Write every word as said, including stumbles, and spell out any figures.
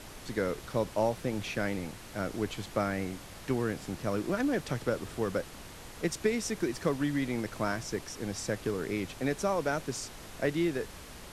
ago called All Things Shining, uh, which was by Dorrance and Kelly. Well, I might have talked about it before, but it's basically, it's called Rereading the Classics in a Secular Age. And it's all about this idea that